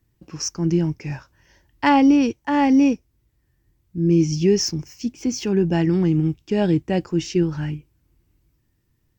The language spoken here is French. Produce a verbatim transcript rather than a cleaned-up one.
pour scander en chœur « Allez, allez !» Mes yeux sont fixés sur le ballon et mon cœur est accroché au rail.